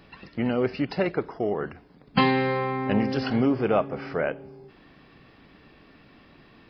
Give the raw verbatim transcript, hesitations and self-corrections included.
You know, if you take a chord and you just move it up a fret,